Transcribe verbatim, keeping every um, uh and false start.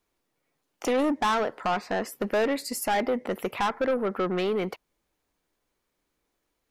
Through the ballot process, the voters decided that the capital would remain in